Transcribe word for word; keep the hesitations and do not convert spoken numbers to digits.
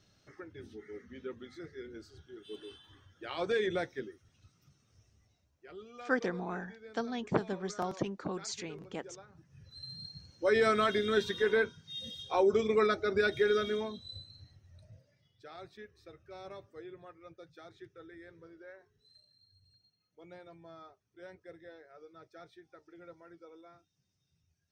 Department ಇರ್ಬೋದು, B W C S S P ಇರ್ಬೋದು, ಯಾವುದೇ ಇಲಾಖೆಯಲ್ಲಿ. Furthermore, the length of the resulting code stream gets. Why you have not investigated? ಆ ಹುಡುಗರುಗಳನ್ನ ಕರೆದು ಯಾಕೆ ಕೇಳಿದ ನೀವು? ಚಾರ್ಜ್ ಶೀಟ್ ಸರ್ಕಾರ ಫೈಲ್ ಮಾಡಿರೋಂಥ ಚಾರ್ಜ್ ಶೀಟ್ ಅಲ್ಲಿ ಏನ್ ಬಂದಿದೆ? ಮೊನ್ನೆ ನಮ್ಮ ಪ್ರಿಯಾಂಕರ್ಗೆ ಅದನ್ನ ಚಾರ್ಜ್ ಶೀಟ್ ಬಿಡುಗಡೆ ಮಾಡಿದಾರಲ್ಲ,